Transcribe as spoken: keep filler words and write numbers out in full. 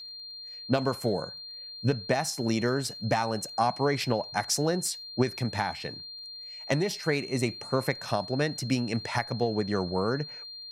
Number four, the best leaders balance operational excellence with compassion. And this trait is a perfect complement to being impeccable with your word,